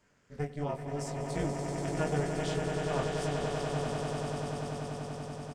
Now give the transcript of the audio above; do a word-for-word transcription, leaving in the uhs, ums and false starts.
Thank you all for listening to another edition of